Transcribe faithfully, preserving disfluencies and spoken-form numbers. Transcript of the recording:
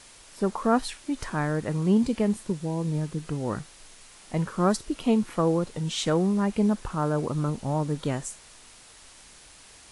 So Crofts retired and leaned against the wall near the door, and Crosby came forward and shone like an Apollo among all the guests.